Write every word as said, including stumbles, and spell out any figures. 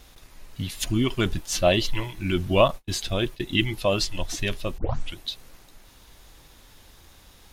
Die frühere Bezeichnung "Le Bois" ist heute ebenfalls noch sehr verbreitet.